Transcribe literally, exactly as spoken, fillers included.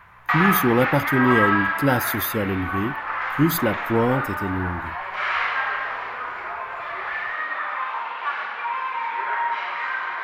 Plus on appartenait à une classe sociale élevée, plus la pointe était longue.